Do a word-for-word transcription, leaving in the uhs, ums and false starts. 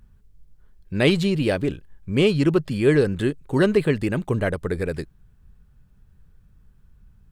நைஜீரியாவில் மே இருபத்து ஏழு அன்று குழந்தைகள் தினம் கொண்டாடப்படுகிறது.